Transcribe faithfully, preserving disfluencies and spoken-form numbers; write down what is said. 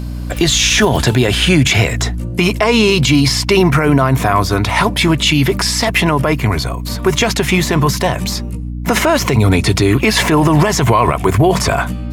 is sure to be a huge hit. The A E G SteamPro nine thousand helps you achieve exceptional baking results with just a few simple steps. The first thing you'll need to do is fill the reservoir up with water.